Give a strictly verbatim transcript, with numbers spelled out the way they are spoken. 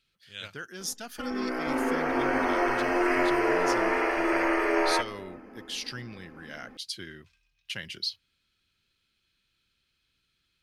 Yeah. There is definitely a thing in Reddit. There's a, there's a reason that people so extremely react to changes.